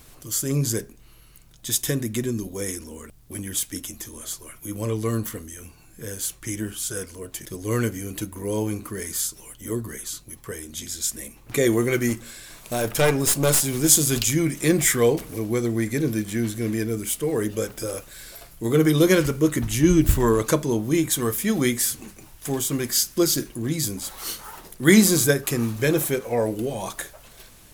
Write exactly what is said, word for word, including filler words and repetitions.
those things that just tend to get in the way, Lord, when you're speaking to us, Lord. We want to learn from you, as Peter said, Lord, to, to learn of you and to grow in grace, Lord, your grace, we pray in Jesus' name. Okay, we're going to be, I've titled this message, this is a Jude intro. Whether we get into Jude is going to be another story, but uh, we're going to be looking at the book of Jude for a couple of weeks or a few weeks for some explicit reasons, reasons that can benefit our walk